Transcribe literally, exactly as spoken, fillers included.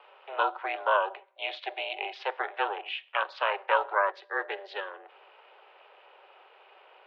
Mokry Lug used to be a separate village outside Belgrade's urban zone.